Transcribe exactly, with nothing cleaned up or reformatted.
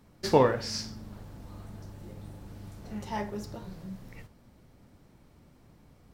for us. Tag whisper.